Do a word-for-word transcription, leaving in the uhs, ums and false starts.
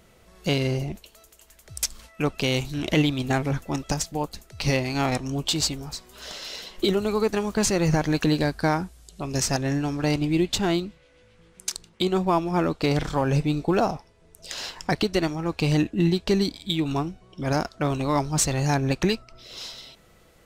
eh, lo que es eliminar las cuentas bot, que deben haber muchísimas. Y lo único que tenemos que hacer es darle clic acá donde sale el nombre de Nibiru Chain y nos vamos a lo que es roles vinculados. Aquí tenemos lo que es el Likely Human, ¿verdad? Lo único que vamos a hacer es darle clic